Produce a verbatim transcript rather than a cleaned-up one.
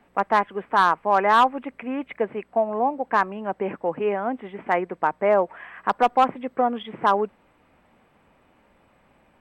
Boa tarde, Gustavo. Olha, alvo de críticas e com um longo caminho a percorrer antes de sair do papel, a proposta de planos de saúde